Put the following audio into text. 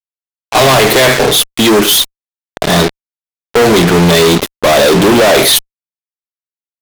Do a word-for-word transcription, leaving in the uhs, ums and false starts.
I like apples, pears, and pomegranate, but I do like